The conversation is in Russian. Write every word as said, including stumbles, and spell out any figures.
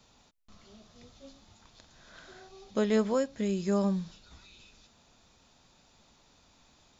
болевой прием